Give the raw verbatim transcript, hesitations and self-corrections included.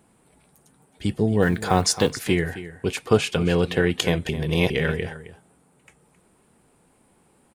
People were in constant fear, which pushed a military campaign in the area.